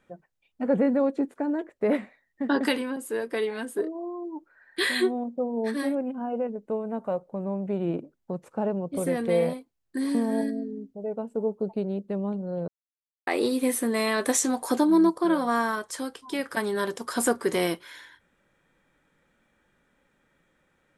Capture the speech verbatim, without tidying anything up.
なんか全然落ち着かなくて。わかります、わかります。そう。でも、そう、お風呂はい。に入れると、なんか、こう、のんびり、こう、疲れもです取れて、よね。ううん、ん。それがすごく気に入ってます。あ、いいですね。私も子供の頃そう。は、長期休暇になると家族で